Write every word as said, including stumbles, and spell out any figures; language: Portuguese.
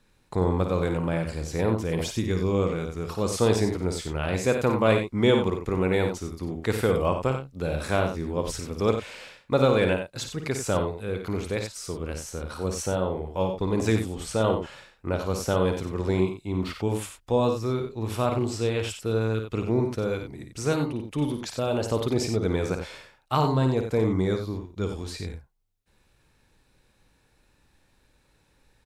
Com a Madalena Meyer Rezende, é investigadora de Relações Internacionais, é também membro permanente do Café Europa, da Rádio Observador. Madalena, a explicação uh, que nos deste sobre essa relação, ou pelo menos a evolução na relação entre Berlim e Moscovo, pode levar-nos a esta pergunta, pesando tudo o que está nesta altura em cima da mesa. A Alemanha tem medo da Rússia?